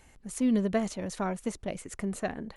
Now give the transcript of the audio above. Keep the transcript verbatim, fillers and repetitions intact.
The sooner the better as far as this place is concerned.